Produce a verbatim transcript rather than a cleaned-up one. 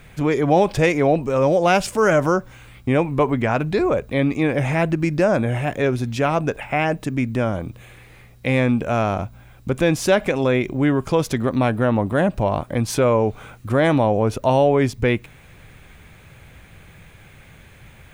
It won't take, it won't, it won't last forever, you know, but we got to do it. And, you know, it had to be done. It, ha- it was a job that had to be done. And, uh, but then secondly, we were close to gr- my grandma and grandpa. And so grandma was always baking.